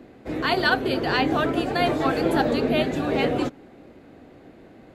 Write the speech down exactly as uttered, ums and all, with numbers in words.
I loved it. I thought कि इतना important subject है जो health